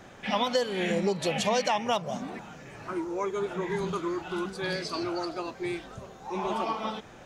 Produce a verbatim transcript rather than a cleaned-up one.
আমাদের লোকজন সবাই তো আমরা আমরা ওয়ার্ল্ড কাপে রবীন্দ্র হচ্ছে সামনে ওয়ার্ল্ড কাপ আপনি কোন দল